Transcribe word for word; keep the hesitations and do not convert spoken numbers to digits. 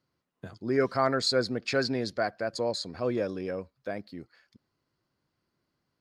Yeah. Leo Connor says McChesney is back. That's awesome. Hell yeah, Leo. Thank you.